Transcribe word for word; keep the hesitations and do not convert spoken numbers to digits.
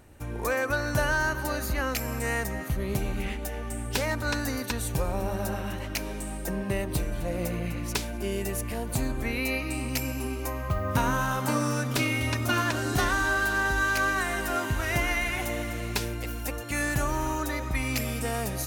Where our love was young and free. Can't believe just what an empty place it has come to be. I would give my life away if it could only be the